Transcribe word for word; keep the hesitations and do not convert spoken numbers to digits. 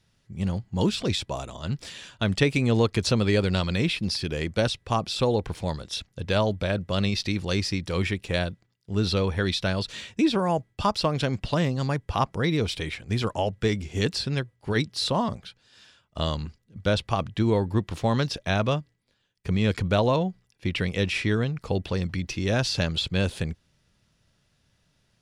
you know, mostly spot on. I'm taking a look at some of the other nominations today. Best Pop Solo Performance. Adele, Bad Bunny, Steve Lacy, Doja Cat, Lizzo, Harry Styles. These are all pop songs I'm playing on my pop radio station. These are all big hits, and they're great songs. Um, Best Pop Duo or Group Performance. ABBA, Camila Cabello, featuring Ed Sheeran, Coldplay and B T S, Sam Smith and